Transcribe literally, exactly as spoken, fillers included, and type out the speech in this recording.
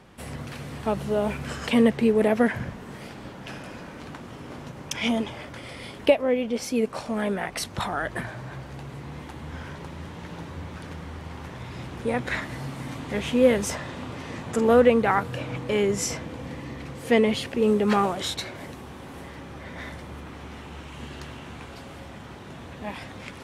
of the canopy, whatever, and get ready to see the climax part. Yep, there she is. The loading dock is finished being demolished.